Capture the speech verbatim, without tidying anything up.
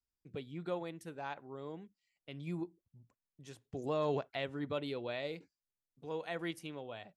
but you go into that room and you just blow everybody away, blow every team away.